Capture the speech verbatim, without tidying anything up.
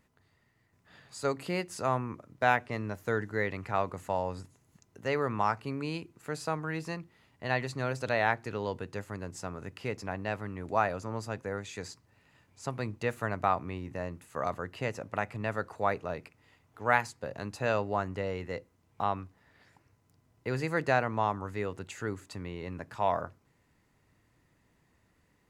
So kids um back in the third grade in Cuyahoga Falls, they were mocking me for some reason, and I just noticed that I acted a little bit different than some of the kids, and I never knew why. It was almost like there was just something different about me than for other kids, but I could never quite like grasp it until one day that um it was either dad or mom revealed the truth to me in the car.